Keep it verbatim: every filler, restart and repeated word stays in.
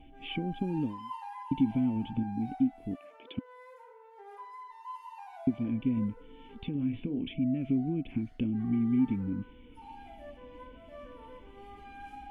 Short or long, he devoured them with equal appetite. Over again, till I thought he never would have done rereading them.